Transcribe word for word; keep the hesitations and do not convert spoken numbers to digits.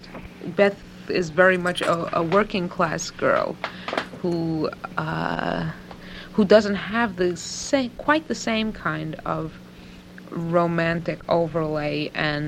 Beth is very much a, a working class girl who uh, who doesn't have the sa- quite the same kind of romantic overlay and